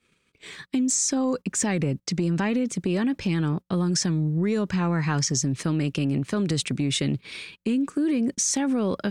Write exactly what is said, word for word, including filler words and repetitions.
I'm so excited to be invited to be on a panel along some real powerhouses in filmmaking and film distribution, including several of